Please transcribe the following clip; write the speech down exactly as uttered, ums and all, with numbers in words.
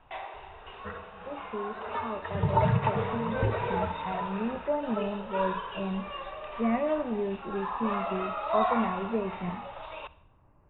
This is, however, speculative, and neither name was in general use within the organization.